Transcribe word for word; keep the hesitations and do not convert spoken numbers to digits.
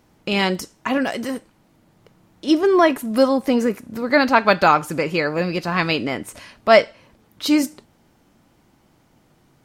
And I don't know, even like little things, like we're going to talk about dogs a bit here when we get to high maintenance, but she's